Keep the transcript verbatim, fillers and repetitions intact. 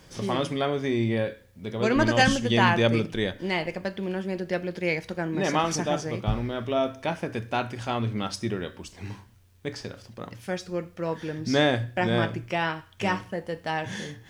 Προφανώς μιλάμε ότι για δεκαπέντε του μηνός βγαίνει το Diablo τρία. Ναι, δεκαπέντε του μηνός βγαίνει το Diablo τρία, γι' αυτό κάνουμε ναι, μάλλον Τετάρτη το κάνουμε. Απλά κάθε Τετάρτη χάνω το γυμναστήριο, ρε πούστη μου. Δεν ξέρω αυτό το πράγμα. First world problems. Ναι, πραγματικά ναι. κάθε Τετάρτη.